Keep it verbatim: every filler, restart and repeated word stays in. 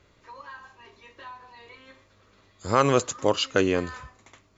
ганвест порш кайен